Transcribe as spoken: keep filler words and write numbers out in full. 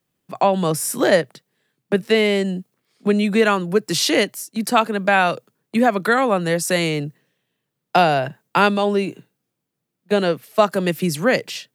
almost slipped. But then when you get on With the Shits, you talking about, you have a girl on there saying, uh, I'm only gonna fuck him if he's rich.